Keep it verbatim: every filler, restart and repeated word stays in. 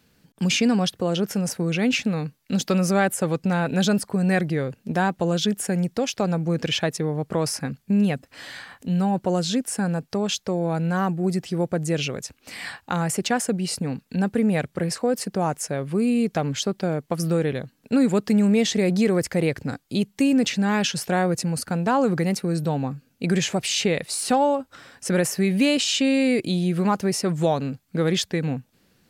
Мужчина может положиться на свою женщину, ну, что называется, вот на, на женскую энергию, да, положиться не то, что она будет решать его вопросы, нет, но положиться на то, что она будет его поддерживать. А сейчас объясню. Например, происходит ситуация, вы там что-то повздорили, ну и вот ты не умеешь реагировать корректно, и ты начинаешь устраивать ему скандал и выгонять его из дома. И говоришь вообще все, собирай свои вещи и выматывайся вон, говоришь ты ему.